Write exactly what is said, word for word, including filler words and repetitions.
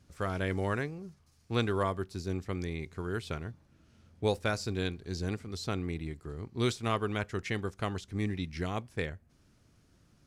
Friday morning, Linda Roberts is in from the Career Center. Will Fessenden is in from the Sun Media Group. Lewiston Auburn Metro Chamber of Commerce Community Job Fair